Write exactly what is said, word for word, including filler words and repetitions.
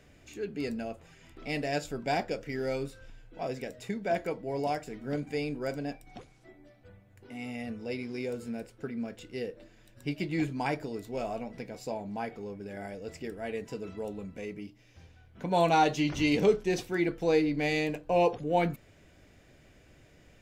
should be enough. And as for backup heroes, wow, he's got two backup Warlocks, a Grim Fiend, Revenant, and Lady Leos, and that's pretty much it. He could use Michael as well. I don't think I saw a Michael over there. All right, let's get right into the rolling, baby. Come on, I G G. Hook this free-to-play, man. Up one.